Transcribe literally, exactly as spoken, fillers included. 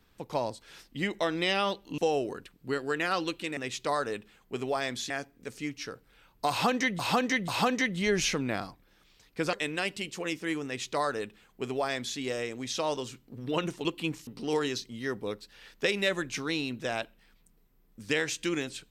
calls. You are now forward. We're, we're now looking, and they started with the Y M C A at the future. A hundred, hundred, hundred years from now. Because in nineteen twenty-three, when they started with the Y M C A, and we saw those wonderful looking glorious yearbooks, they never dreamed that their students